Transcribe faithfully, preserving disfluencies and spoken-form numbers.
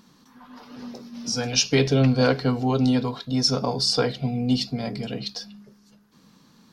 Seine späteren Werke wurden jedoch dieser Auszeichnung nicht mehr gerecht.